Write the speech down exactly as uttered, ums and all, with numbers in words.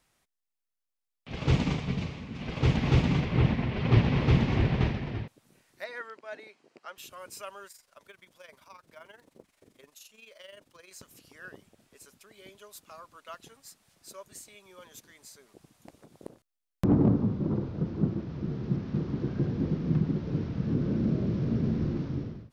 Hey everybody, I'm Sean Summers. I'm going to be playing Hawk Gunner in She and Blaze of Fury. It's a Three Angels Power Productions, so I'll be seeing you on your screen soon.